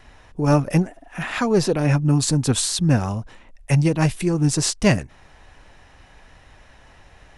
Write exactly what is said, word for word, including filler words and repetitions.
Well, and how is it I have no sense of smell, and yet I feel there's a stench?